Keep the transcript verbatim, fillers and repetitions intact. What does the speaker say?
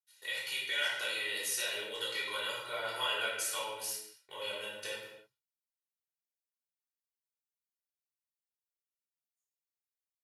Skipear hasta que sea alguno que conozca. No, el Dark Souls, obviamente.